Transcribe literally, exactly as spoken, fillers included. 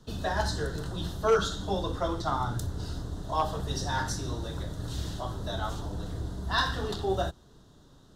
faster if we first pull the proton off of this axial ligand, off of that alcohol ligand. After we pull that